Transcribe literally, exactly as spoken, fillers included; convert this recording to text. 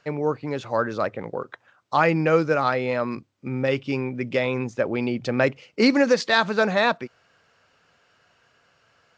am working as hard as I can work. I know that I am making the gains that we need to make, even if the staff is unhappy.